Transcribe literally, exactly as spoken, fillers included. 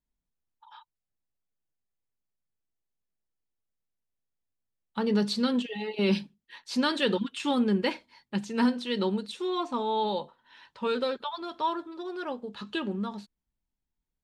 아니, 나 지난주에, 지난주에 너무 추웠는데? 나 지난주에 너무 추워서 덜덜 떠느, 떠, 떠느라고 밖을 못 나갔어.